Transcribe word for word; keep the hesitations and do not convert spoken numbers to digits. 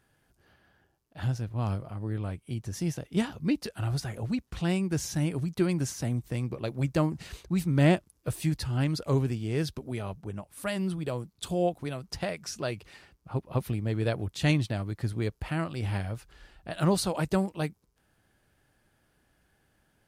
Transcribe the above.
And I said, wow, I really like E to C. He's like, yeah, me too. And I was like, are we playing the same? Are we doing the same thing? But like, we don't, we've met a few times over the years, but we are, we're not friends. We don't talk. We don't text. Like, ho- hopefully maybe that will change now, because we apparently have. And, and also I don't like,